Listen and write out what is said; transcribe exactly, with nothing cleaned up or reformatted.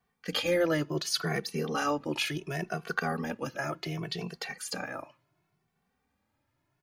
The care label describes the allowable treatment of the garment without damaging the textile.